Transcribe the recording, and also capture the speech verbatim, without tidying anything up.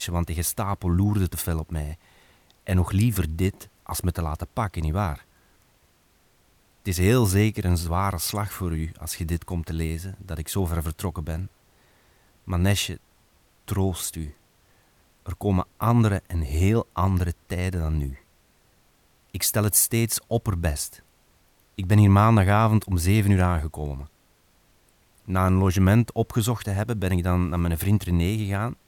want de Gestapo loerde te fel op mij. En nog liever dit als me te laten pakken, nietwaar? Het is heel zeker een zware slag voor u als je dit komt te lezen, dat ik zo ver vertrokken ben. Maar Nesje, troost u. Er komen andere en heel andere tijden dan nu. Ik stel het steeds opperbest. Ik ben hier maandagavond om zeven uur aangekomen. Na een logement opgezocht te hebben, ben ik dan naar mijn vriend René gegaan